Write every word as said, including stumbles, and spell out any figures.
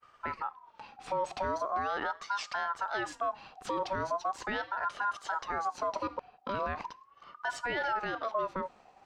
fünftausend neue Anti-Stellen zum ersten, zehntausend zum zweiten und fünfzehntausend zum dritten erreicht. Das wäre überhaupt nicht mehr so.